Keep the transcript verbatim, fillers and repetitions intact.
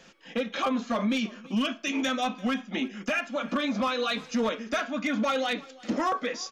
It comes from me lifting them up with me. That's what brings my life joy. That's what gives my life purpose.